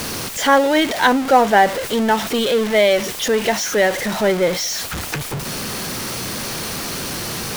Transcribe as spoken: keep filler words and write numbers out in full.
Talwyd am gofeb i nodi ei fedd trwy gasgliad cyhoeddus.